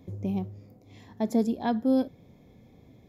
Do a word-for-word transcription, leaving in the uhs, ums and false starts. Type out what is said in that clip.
हैं। अच्छा जी, अब